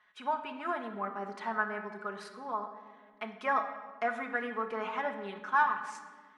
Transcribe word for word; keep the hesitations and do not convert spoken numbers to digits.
She won't be new anymore by the time I'm able to go to school. And guilt, everybody will get ahead of me in class.